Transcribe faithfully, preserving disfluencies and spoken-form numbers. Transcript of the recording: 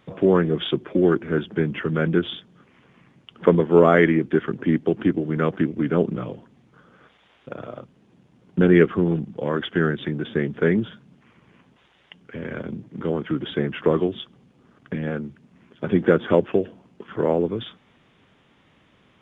outpouring of support has been tremendous from a variety of different people, people we know, people we don't know, uh, many of whom are experiencing the same things and going through the same struggles. And I think that's helpful for all of us.